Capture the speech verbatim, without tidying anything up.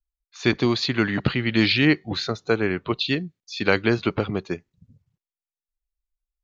C'était aussi le lieu privilégié où s'installaient les potiers, si la glaise le permettait.